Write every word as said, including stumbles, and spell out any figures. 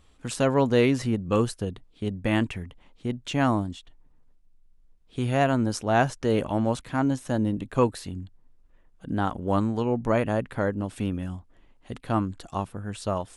For several days he had boasted, he had bantered, he had challenged. He had on this last day almost condescended to coaxing, but not one little bright-eyed cardinal female had come to offer herself.